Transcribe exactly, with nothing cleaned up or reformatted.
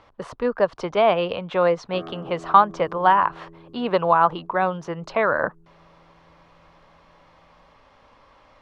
The spook of today enjoys making his haunted laugh, even while he groans in terror.